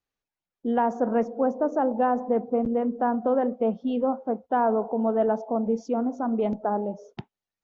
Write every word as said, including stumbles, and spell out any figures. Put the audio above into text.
Las respuestas al gas dependen tanto del tejido afectado como de las condiciones ambientales.